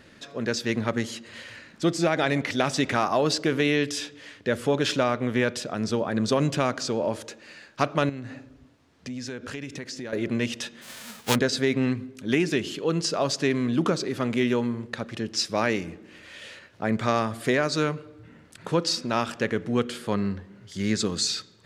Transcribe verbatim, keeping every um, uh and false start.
Und deswegen habe ich sozusagen einen Klassiker ausgewählt, der vorgeschlagen wird an so einem Sonntag. So oft hat man diese Predigtexte ja eben nicht. Und deswegen lese ich uns aus dem Lukasevangelium Kapitel zwei ein paar Verse kurz nach der Geburt von Jesus.